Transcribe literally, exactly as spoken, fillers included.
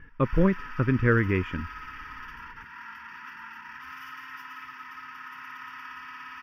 A point of interrogation.